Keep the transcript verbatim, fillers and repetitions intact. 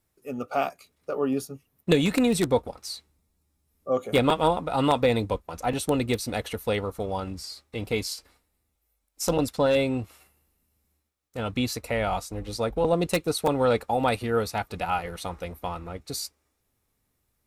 in the pack that we're using? No, you can use your book ones. Okay. Yeah, I'm not, I'm not banning book ones. I just want to give some extra flavorful ones in case someone's playing, you know, Beasts of Chaos, and they're just like, well, let me take this one where like all my heroes have to die or something fun. Like, just